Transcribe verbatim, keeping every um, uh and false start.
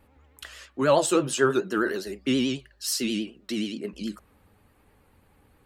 We also observe that there is a B, C, D, and E